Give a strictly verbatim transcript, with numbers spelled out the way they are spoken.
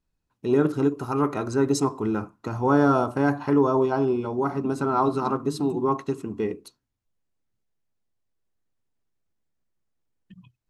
اللي هي بتخليك تحرك أجزاء جسمك كلها كهواية، فهي حلوة أوي يعني لو واحد مثلا عاوز يحرك جسمه وبيقعد كتير في البيت.